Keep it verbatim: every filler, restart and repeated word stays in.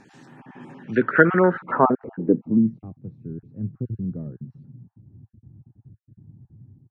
The criminals taunted the police officers and prison guards.